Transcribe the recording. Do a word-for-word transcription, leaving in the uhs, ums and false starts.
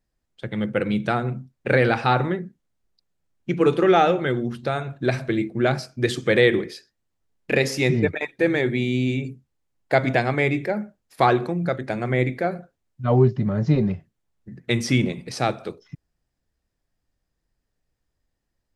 o sea, que me permitan relajarme. Y por otro lado, me gustan las películas de superhéroes. Sí, Recientemente me vi Capitán América, Falcon, Capitán América, la última en cine. en cine, exacto.